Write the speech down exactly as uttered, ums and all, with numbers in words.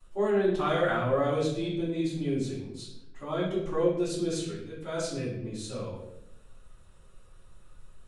For an entire hour I was deep in these musings, trying to probe this mystery that fascinated me so.